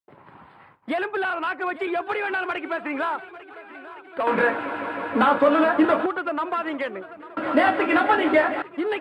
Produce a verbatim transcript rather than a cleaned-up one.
எலும்பு இல்லாத நாக்க வச்சு எப்படி வேணாலும் மடக்கி பேசுறீங்களா? கவுண்டர், நான் சொல்லுவேன் இந்த கூட்டத்தை நம்பாதீங்கன்னு. நேற்றுக்கு நம்பாதீங்க, இன்னைக்கு